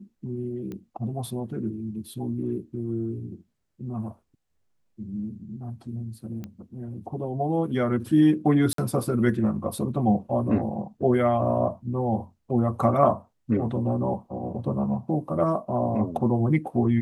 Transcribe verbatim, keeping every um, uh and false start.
えー子供を育てる上で、そういう、えーまあ、うん、なんていうんですかね、えー子供のやる気を優先させるべきなのか、それとも、あうん、の、親の、親から、大うん、人の、大人の方から、あうん、ー子供にこうい